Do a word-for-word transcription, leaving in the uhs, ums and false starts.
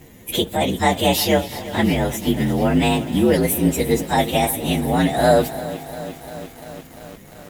Kick Fighting Podcast Show. I'm your host, Stephen the War Man. You are listening to this podcast in one of